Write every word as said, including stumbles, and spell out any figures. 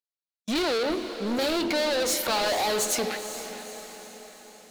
You may go as far as to